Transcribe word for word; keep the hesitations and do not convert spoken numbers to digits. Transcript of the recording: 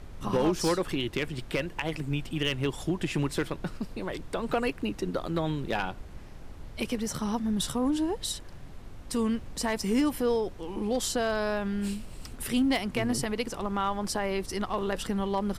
gehad. Boos worden of geïrriteerd, want je kent eigenlijk niet iedereen heel goed. Dus je moet een soort van, ja, maar dan kan ik niet. En dan, dan, ja. Ik heb dit gehad met mijn schoonzus. Toen, zij heeft heel veel losse um, vrienden en kennissen en weet ik het allemaal. Want zij heeft in allerlei verschillende landen